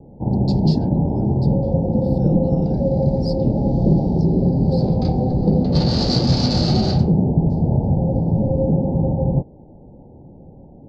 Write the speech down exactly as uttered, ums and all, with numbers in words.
To check one, to pull the fell hide skin off its ears.